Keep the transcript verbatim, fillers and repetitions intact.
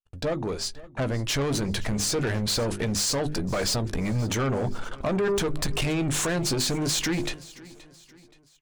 Douglas, having chosen to consider himself insulted by something in the journal, undertook to cane Francis in the street.